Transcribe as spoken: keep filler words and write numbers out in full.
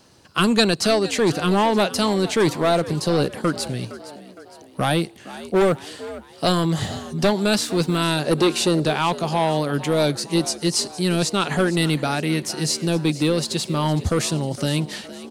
I'm going to tell the truth. I'm all about telling the truth right up until it hurts me, right? Or um, don't mess with my addiction to alcohol or drugs. It's it's you know it's not hurting anybody. It's it's no big deal. It's just my own personal thing.